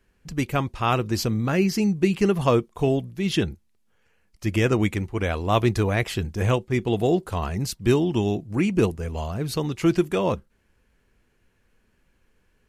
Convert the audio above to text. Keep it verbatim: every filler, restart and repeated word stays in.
to become part of this amazing beacon of hope called Vision. Together we can put our love into action to help people of all kinds build or rebuild their lives on the truth of God.